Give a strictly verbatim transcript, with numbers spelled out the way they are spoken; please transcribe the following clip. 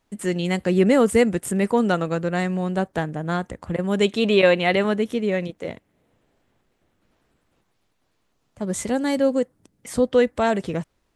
実になんか夢を全部詰め込んだのがドラえもんだったんだなって、これもできるように、あれもできるようにって。多分知らない道具相当いっぱいある気が